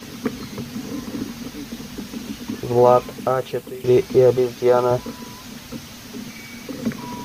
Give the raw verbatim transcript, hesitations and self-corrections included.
Влад А четыре и обезьяна.